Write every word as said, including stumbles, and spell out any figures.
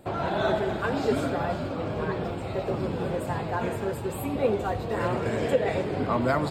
How do you describe the impact that the rookie has had? Got his first receiving touchdown today. Um, that was